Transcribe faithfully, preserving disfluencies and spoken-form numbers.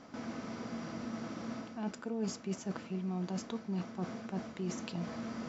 открой список фильмов доступных по подписке